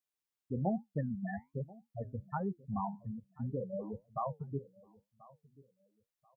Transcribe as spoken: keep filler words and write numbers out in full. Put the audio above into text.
The mountain massif has the highest mountains in the area south of the city.